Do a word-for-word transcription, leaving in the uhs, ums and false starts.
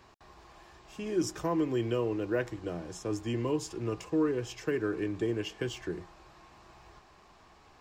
He is commonly known and recognized as the most notorious traitor in Danish history.